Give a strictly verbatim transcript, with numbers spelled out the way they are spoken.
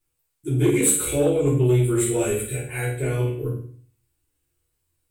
The biggest call in a believer's life to act out or